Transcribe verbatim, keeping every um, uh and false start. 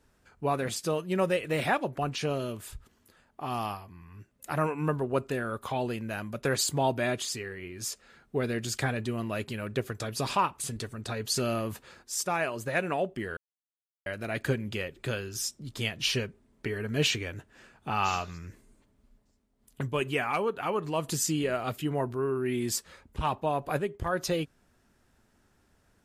while they're still, you know, they, they have a bunch of, um, I don't remember what they're calling them, but they're small batch series where they're just kind of doing like, you know, different types of hops and different types of styles. They had an alt beer there that I couldn't get because you can't ship beer to Michigan. Um, but yeah, I would, I would love to see a, a few more breweries pop up. I think Partake